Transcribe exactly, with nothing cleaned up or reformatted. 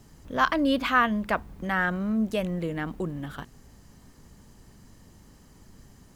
แล้วอันนี้ทานกับน้ำเย็นหรือน้ำอุ่นนะคะ